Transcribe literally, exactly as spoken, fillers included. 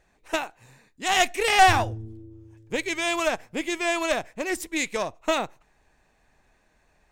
Ha. E aí, Creu? Vem que vem, mulher. Vem que vem, mulher. É nesse pique, ó. Ha.